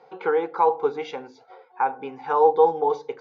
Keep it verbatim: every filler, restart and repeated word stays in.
clerical positions have been held almost